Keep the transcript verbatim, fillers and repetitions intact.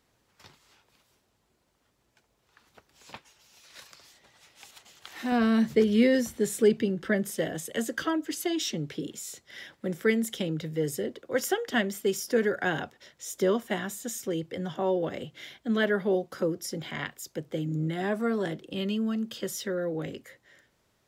Uh, they used the sleeping princess as a conversation piece when friends came to visit, or sometimes they stood her up, still fast asleep in the hallway, and let her hold coats and hats, but they never let anyone kiss her awake.